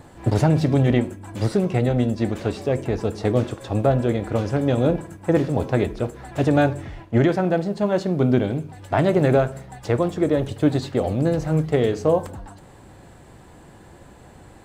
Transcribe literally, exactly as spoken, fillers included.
무상지분율이 무슨 개념인지부터 시작해서 재건축 전반적인 그런 설명은 해드리지 못하겠죠. 하지만 유료 상담 신청하신 분들은 만약에 내가 재건축에 대한 기초 지식이 없는 상태에서